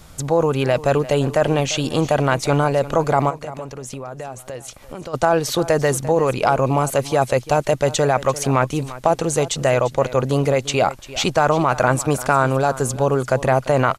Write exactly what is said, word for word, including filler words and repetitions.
zborurile pe rute interne și internaționale programate pentru ziua de astăzi. În total, sute de zboruri ar urma să fie afectate pe cele aproximativ patruzeci de aeroporturi din Grecia. Și Tarom a transmis că a anulat zborul către Atena.